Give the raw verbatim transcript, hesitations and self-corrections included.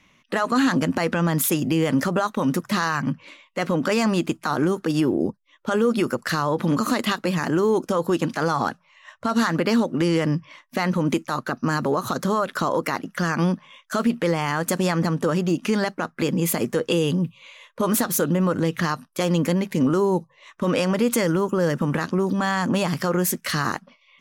เราก็ห่างกันไปประมาณสี่เดือนเขาบล็อกผมทุกทางแต่ผมก็ยังมีติดต่อลูกไปอยู่พอลูกอยู่กับเขาผมก็คอยทักไปหาลูกโทรคุยกันตลอดพอผ่านไปได้หกเดือนแฟนผมติดต่อกลับมาบอกว่าขอโทษขอโอกาสอีกครั้งเขาผิดไปแล้วจะพยายามทำตัวให้ดีขึ้นและปรับเปลี่ยนนิสัยตัวเองผมสับสนไปหมดเลยครับใจหนึ่งก็นึกถึงลูกผมเองไม่ได้เจอลูกเลยผมรักลูกมากไม่อยากให้เขารู้สึกขาด